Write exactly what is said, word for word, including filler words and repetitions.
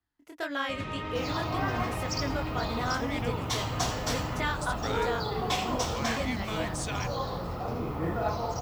ആയിരത്തി തൊള്ളായിരത്തി എഴുപത്തിമൂന്ന് സെപ്റ്റംബർ പതിനാറിന് ജനിച്ച റിച്ച അഹല്യ ഒരു ഇന്ത്യൻ നടിയാണ്.